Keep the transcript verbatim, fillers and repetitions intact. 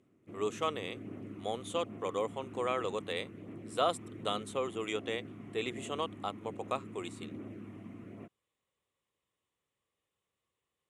ৰোশনে মঞ্চত প্ৰদৰ্শন কৰাৰ লগতে জাষ্ট ডান্সৰ জৰিয়তে টেলিভিছনত আত্মপ্ৰকাশ কৰিছিল।